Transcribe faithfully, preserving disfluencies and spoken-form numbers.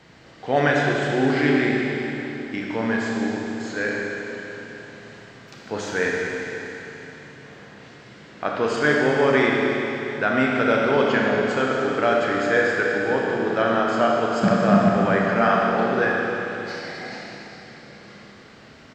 kome su služili i kome su se posvetili. A to sve govori da mi kada dođemo u crkvu, braće i sestre, pogotovo danas, od sada ovaj hram ovde,